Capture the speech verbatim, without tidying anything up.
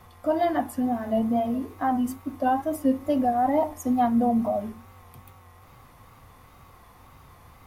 Con la nazionale dei ha disputato sette gare segnando un gol.